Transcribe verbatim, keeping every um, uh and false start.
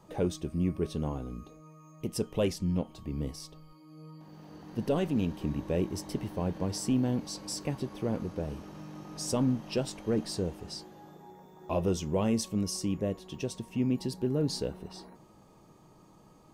coast of New Britain Island. It's a place not to be missed. The diving in Kimby Bay is typified by seamounts scattered throughout the bay. Some just break surface. Others rise from the seabed to just a few metres below surface.